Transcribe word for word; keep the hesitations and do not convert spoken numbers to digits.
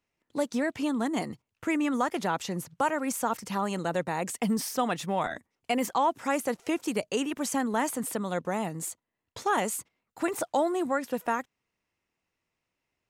Like European linen, premium luggage options, buttery soft Italian leather bags, and so much more. And is all priced at fifty to eighty percent less than similar brands. Plus, Quince only works with factories.